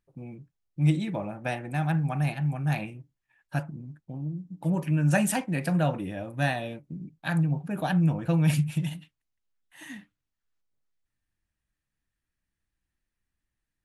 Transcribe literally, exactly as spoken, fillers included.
ừ, nghĩ bảo là về Việt Nam ăn món này ăn món này thật, cũng có một danh sách ở trong đầu để về ăn, nhưng mà không biết có ăn nổi không ấy.